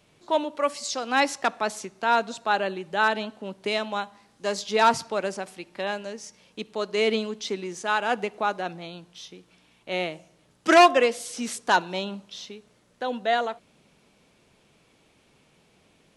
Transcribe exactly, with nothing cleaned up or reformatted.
como profissionais capacitados para lidarem com o tema das diásporas africanas e poderem utilizar adequadamente, é, progressistamente, tão bela